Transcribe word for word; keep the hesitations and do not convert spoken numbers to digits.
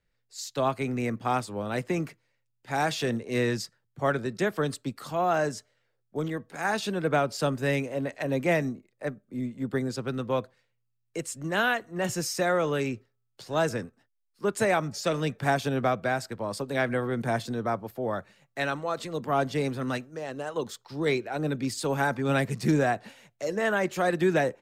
stalking the impossible. And I think passion is part of the difference, because when you're passionate about something, and, and again, you, you bring this up in the book, it's not necessarily pleasant. Let's say I'm suddenly passionate about basketball, something I've never been passionate about before. And I'm watching LeBron James, and I'm like, man, that looks great. I'm going to be so happy when I could do that. And then I try to do that.